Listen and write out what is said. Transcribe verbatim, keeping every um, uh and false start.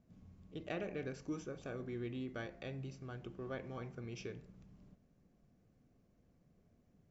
IT added that the school's website will be ready by end this month to provide more information